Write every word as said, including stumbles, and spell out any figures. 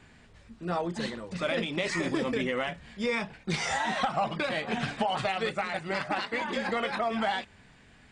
No, we taking over. So that means next week we're gonna be here, right? Yeah. Okay. False advertisement. I think he's gonna come back.